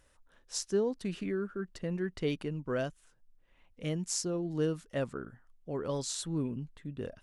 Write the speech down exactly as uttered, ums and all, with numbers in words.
still to hear her tender take in breath, and so live ever, or else swoon to death.